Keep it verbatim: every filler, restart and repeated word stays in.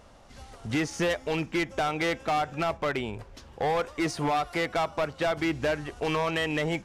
जिससे उनकी टांगें काटना पड़ी और इस वाक़े का पर्चा भी दर्ज उन्होंने नहीं